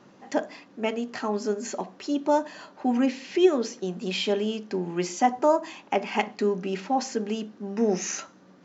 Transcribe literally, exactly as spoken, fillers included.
many thousands of people who refused initially to resettle and had to be forcibly moved.